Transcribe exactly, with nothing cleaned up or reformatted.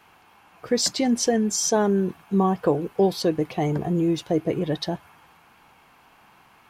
Christiansen's son Michael also became a newspaper editor.